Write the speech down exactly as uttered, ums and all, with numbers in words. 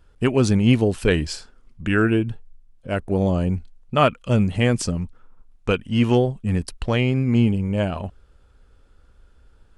It was an evil face, bearded, aquiline, not unhandsome, but evil in its plain meaning now.